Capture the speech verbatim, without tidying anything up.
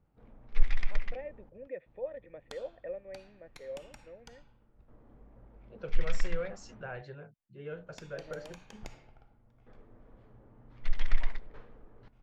A praia do Gunga é fora de Maceió? Ela não é em Maceió, não? Não, né? Então, porque Maceió é a cidade, né? E aí a cidade é. Parece que...